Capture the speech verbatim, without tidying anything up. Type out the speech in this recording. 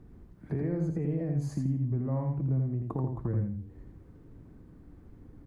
Layers A and C belong to the Mikoquien.